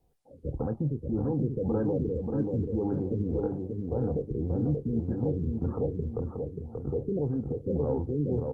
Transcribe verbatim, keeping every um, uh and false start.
Автоматические зонды собрали образование, затем различия браузинга,